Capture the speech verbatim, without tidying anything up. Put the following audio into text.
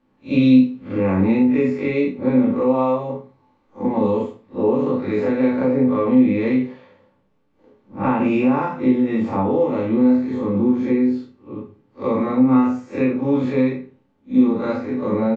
Y realmente es que, bueno, he probado como dos, dos o tres hallacas en toda mi vida y varía el, el sabor. Hay unas que son dulces, tornan más ser dulce y otras que tornan